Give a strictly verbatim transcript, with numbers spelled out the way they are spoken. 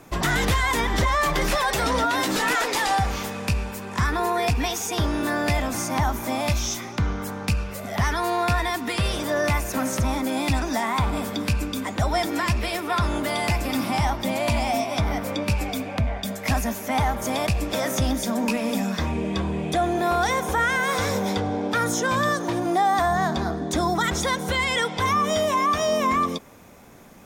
I felt it, it seemed so real. Don't know if I'm, I'm strong enough to watch them fade away.